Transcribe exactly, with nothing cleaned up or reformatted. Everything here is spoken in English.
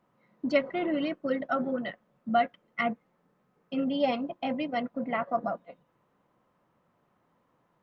Jeffrey really pulled a boner, but at, in the end, everyone could laugh about it.